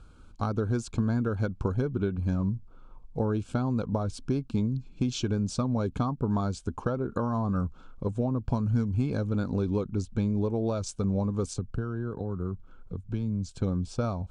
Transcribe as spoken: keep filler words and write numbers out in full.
Either his commander had prohibited him, or he found that by speaking he should in some way compromise the credit or honor of one upon whom he evidently looked as being little less than one of a superior order of beings to himself.